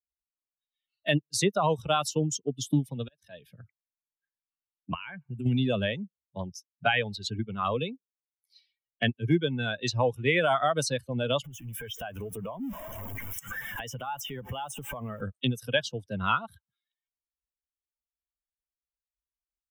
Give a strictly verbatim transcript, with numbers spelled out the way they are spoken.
En zit de Hoge Raad soms op de stoel van de wetgever. Maar dat doen we niet alleen, want bij ons is Ruben Houweling. En Ruben uh, is hoogleraar arbeidsrecht aan de Erasmus Universiteit Rotterdam. Hij is raadsheer plaatsvervanger in het gerechtshof Den Haag.